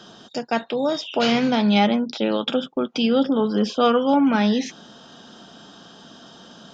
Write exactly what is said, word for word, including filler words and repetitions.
Cacatúas pueden dañar entre otros cultivos los de sorgo, maíz.